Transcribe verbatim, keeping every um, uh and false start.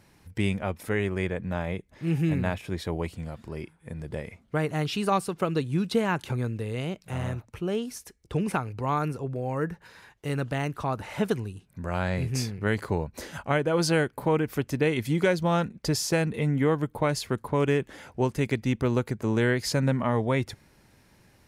being up very late at night mm-hmm. and naturally so waking up late in the day. Right, and she's also from the 유재학 경연대 and uh. placed 동상 Bronze Award in a band called Heavenly. Right. Mm-hmm. Very cool. All right, that was our Quoted for today. If you guys want to send in your requests for Quoted, we'll take a deeper look at the lyrics. Send them our way to